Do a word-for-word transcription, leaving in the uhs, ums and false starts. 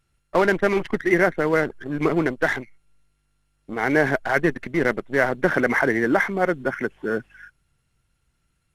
اولا ثم مشكله الاغاثه والمؤونه نتاعهم معناها اعداد كبيره بالطبيعه، دخل محل الليل الاحمر، دخلت